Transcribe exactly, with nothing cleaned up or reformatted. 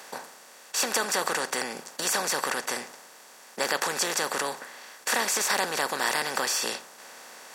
심정적으로든 이성적으로든 내가 본질적으로 프랑스 사람이라고 말하는 것이